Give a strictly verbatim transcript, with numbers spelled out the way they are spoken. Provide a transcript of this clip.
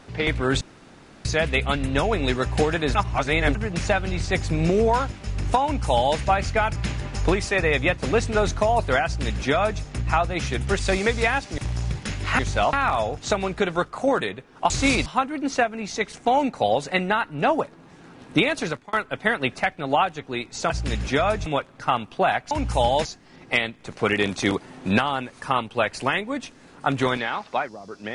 papers said they unknowingly recorded his one hundred seventy-six more phone calls by Scott. Police say they have yet to listen to those calls. They're asking the judge how they should proceed. So you may be asking yourself how someone could have recorded one hundred seventy-six phone calls and not know it. The answer is apparently technologically something the judge somewhat complex phone calls, and to put it into non-complex language, I'm joined now by Robert Mann.